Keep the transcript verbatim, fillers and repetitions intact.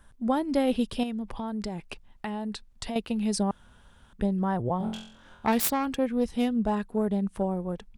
One day he came upon deck, and, taking his arm in my wand, I sauntered with him backward and forward.